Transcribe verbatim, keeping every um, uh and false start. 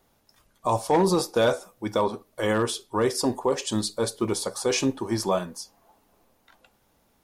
Alfonso's death without heirs raised some questions as to the succession to his lands.